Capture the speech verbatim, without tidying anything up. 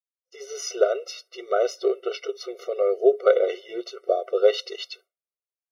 Dieses Land die meiste Unterstützung von Europa erhielt, war berechtigt.